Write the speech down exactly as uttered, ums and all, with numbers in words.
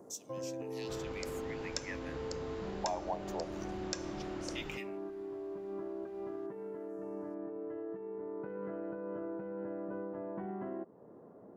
Submission has to be freely given by one choice. It can